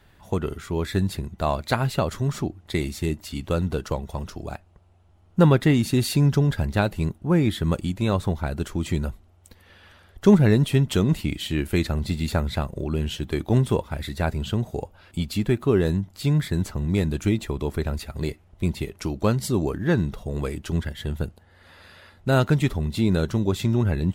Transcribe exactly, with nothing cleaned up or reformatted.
或者说申请到扎孝充数这些极端的状况除外。那么这一些新中产家庭为什么一定要送孩子出去呢？中产人群整体是非常积极向上，无论是对工作还是家庭生活，以及对个人精神层面的追求都非常强烈，并且主观自我认同为中产身份。那根据统计呢，中国新中产人